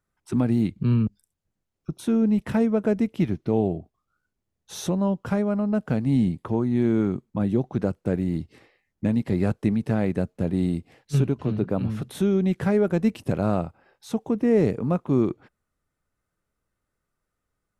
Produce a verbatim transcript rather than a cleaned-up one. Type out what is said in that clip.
つまり、うん、普通に会話ができると、その会話の中にこういう、まあ、欲だったり、何かやってみたいだったりすることが、うんうんうん、普通に会話ができたら、そこでうまく